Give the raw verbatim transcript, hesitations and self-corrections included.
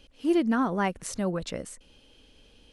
He did not like the snow witches.